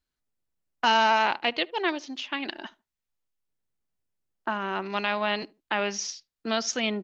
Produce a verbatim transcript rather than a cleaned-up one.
Uh, I did when I was in China. Um, when I went, I was mostly in